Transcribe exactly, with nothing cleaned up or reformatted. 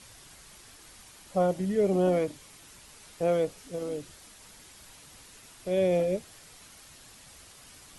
Ha, biliyorum, evet. Evet, evet. Ee,